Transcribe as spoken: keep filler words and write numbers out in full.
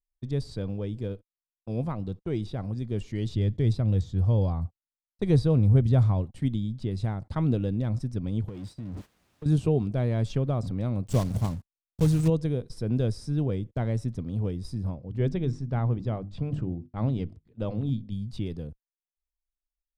这些神为一个模仿的对象或是一个学习的对象的时候啊，这个时候你会比较好去理解一下他们的能量是怎么一回事，或是说我们大家修到什么样的状况，或是说这个神的思维大概是怎么一回事。我觉得这个是大家会比较清楚，然后也容易理解的。